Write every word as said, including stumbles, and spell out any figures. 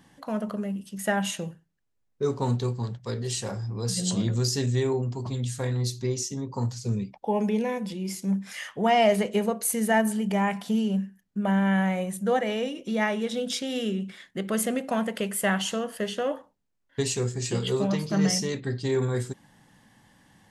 Conta como é que, que você achou. Eu conto, eu conto, pode deixar. Eu vou assistir. E Demorou. você vê um pouquinho de Final Space e me conta também. Combinadíssimo. Wesley, eu vou precisar desligar aqui, mas adorei. E aí a gente. Depois você me conta o que que você achou, fechou? Fechou, Eu fechou. te Eu vou ter conto que também. descer porque o meu iFood